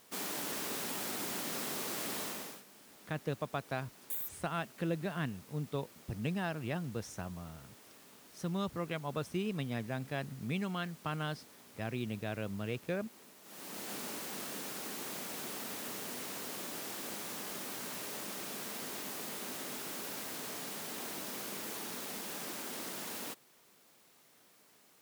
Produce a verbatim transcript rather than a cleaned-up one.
Kata pepatah, saat kelegaan untuk pendengar yang bersama. Semua program Obesi menyadangkan minuman panas dari negara mereka.